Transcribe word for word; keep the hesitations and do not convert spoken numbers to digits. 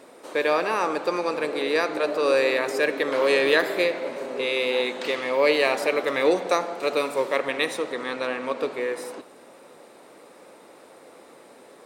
Pero nada, me tomo con tranquilidad, trato de hacer que me voy de viaje, eh, que me voy a hacer lo que me gusta, trato de enfocarme en eso, que me voy a andar en moto, que es